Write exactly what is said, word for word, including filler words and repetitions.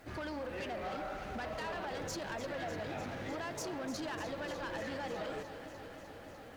குழு உறுப்பினர்கள், வட்டார வளர்ச்சி அலுவலர்கள், ஊராட்சி ஒன்றிய அலுவலக அதிகாரிகள்